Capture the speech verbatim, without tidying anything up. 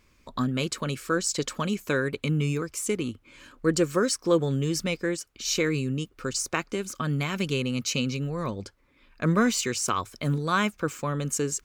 on May twenty-first to twenty-third in New York City, where diverse global newsmakers share unique perspectives on navigating a changing world. Immerse yourself in live performances